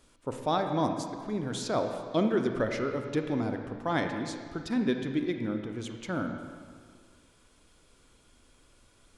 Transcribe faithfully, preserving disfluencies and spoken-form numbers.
For five months, the Queen herself, under the pressure of diplomatic proprieties, pretended to be ignorant of his return.